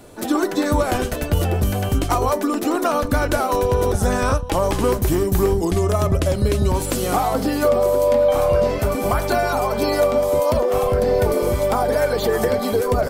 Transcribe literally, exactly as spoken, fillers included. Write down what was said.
Jujiwe, our blue Juno Kada o Zan, our broken bro, honorable Emmanuel Sian. Audio, Macha Audio, Adele Shade.